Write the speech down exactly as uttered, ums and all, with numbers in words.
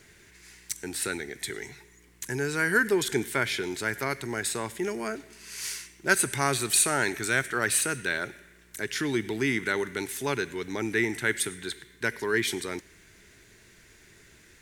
and sending it to me. And as I heard those confessions, I thought to myself, you know what? That's a positive sign, because after I said that, I truly believed I would have been flooded with mundane types of de- declarations on